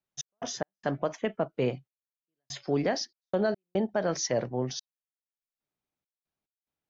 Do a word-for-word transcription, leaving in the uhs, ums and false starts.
L'escorça se'n pot fer paper i les fulles són aliment per als cérvols.